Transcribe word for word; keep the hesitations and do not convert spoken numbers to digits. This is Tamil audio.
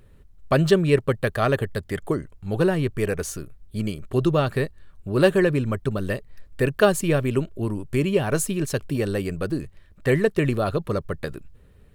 பஞ்சம் ஏற்பட்ட காலகட்டத்திற்குள், முகலாயப் பேரரசு இனி பொதுவாக உலகளவில் மட்டுமல்ல, தெற்காசியாவிலும் ஒரு பெரிய அரசியல் சக்தியல்ல என்பது தெள்ளத் தெளிவாகப் புலப்பட்டது.